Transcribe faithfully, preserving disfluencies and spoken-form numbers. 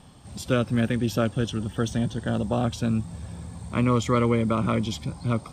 stood out to me. I think these side plates were the first thing I took out of the box, and I noticed right away about how just how